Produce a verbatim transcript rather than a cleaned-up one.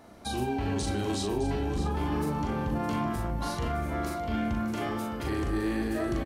Os meus ouros